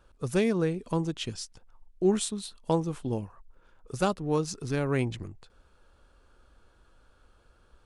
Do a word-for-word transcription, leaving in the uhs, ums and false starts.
They lay on the chest, Ursus on the floor. That was the arrangement.